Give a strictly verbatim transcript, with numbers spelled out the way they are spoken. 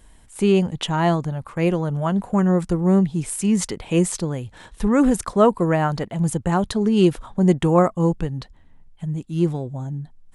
Seeing a child in a cradle in one corner of the room, he seized it hastily, threw his cloak around it, and was about to leave when the door opened, and the evil one,